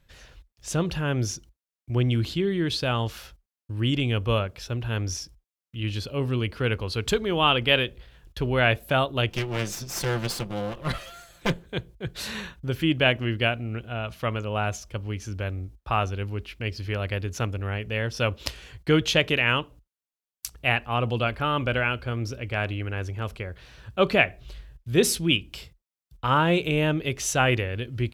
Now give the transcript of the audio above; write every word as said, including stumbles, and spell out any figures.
sometimes when you hear yourself reading a book, sometimes you're just overly critical. So it took me a while to get it to where I felt like it was serviceable. The feedback we've gotten uh, from it the last couple weeks has been positive, which makes me feel like I did something right there. So go check it out at audible dot com, Better Outcomes, A Guide to Humanizing Healthcare. Okay, this week I am excited